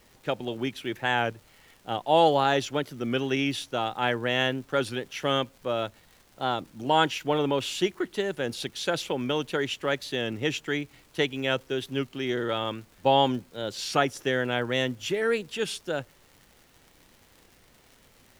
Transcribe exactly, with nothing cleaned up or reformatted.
couple of weeks we've had. Uh, all eyes went to the Middle East, uh, Iran. President Trump uh, uh, launched one of the most secretive and successful military strikes in history, taking out those nuclear um, bomb uh, sites there in Iran. Jerry, just uh,